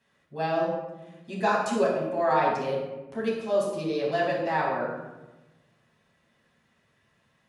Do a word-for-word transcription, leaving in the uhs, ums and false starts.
Well, you got to it before I did, pretty close to the eleventh hour.